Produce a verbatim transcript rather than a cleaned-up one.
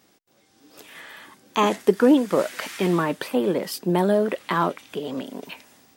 Add The Green Book in my playlist Mellowed Out Gaming.